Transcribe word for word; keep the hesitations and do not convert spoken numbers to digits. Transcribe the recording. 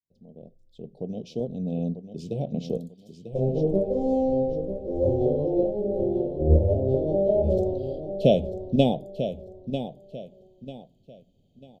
It's more of a sort of chord note short, and then this is the half note short. This is the half note short. Okay, now, okay, now, okay, now, okay, now.